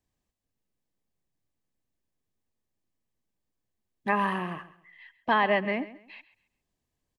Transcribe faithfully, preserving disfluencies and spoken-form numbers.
Ah, para, né?